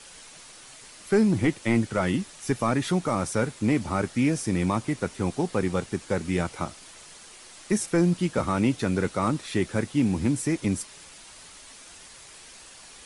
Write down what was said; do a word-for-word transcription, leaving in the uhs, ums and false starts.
Film hit and try सिफारिशों का असर ने भारतीय सिनेमा के तथ्यों को परिवर्तित कर दिया था। इस फिल्म की कहानी चंद्रकांत शेखर की मुहिम से इंस्पायर